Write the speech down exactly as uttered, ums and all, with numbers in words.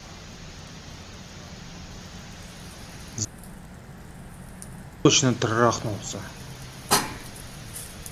Точно трахнулся.